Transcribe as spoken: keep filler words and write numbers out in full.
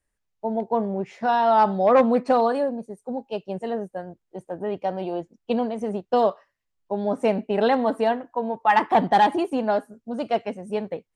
como con mucho amor o mucho odio, y me dice, es como que a quién se las están, estás dedicando. Y yo, es que no necesito como sentir la emoción como para cantar así, sino es música que se siente.